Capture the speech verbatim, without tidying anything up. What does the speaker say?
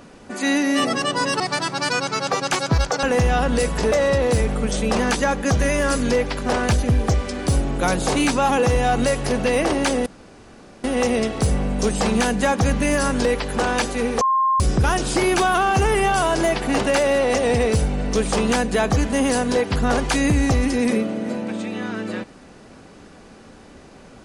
लिखे खुशियां जगदे लेखां च काशी वाले लिख दे खुशियां जगदे लेखां च काशी वाले लिख दे खुशियां जगदे लेखां च।